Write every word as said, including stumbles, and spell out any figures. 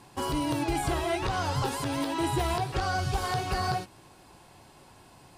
Masih disegel, masih disegel.